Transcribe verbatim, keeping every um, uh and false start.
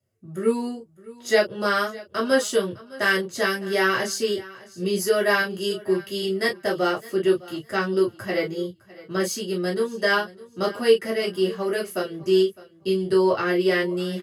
Brew, Chakma ꯑꯃꯁꯨꯡ ꯇꯥꯟꯆꯥꯡꯌꯥ ꯑꯁꯤ ꯃꯤꯖꯣꯔꯥꯝꯒꯤ ꯀꯨꯀꯤ ꯅꯠꯇꯕ ꯐꯨꯔꯨꯞꯀꯤ ꯀꯥꯡꯂꯨꯞ ꯈꯔꯅꯤ, ꯃꯁꯤꯒꯤ ꯃꯅꯨꯡꯗ ꯃꯈꯣꯏ ꯈꯔꯒꯤ ꯍꯧꯔꯛꯐꯝꯗꯤ ꯏꯟꯗꯣ ꯑꯥꯔꯤꯌꯥꯟꯅꯤ꯫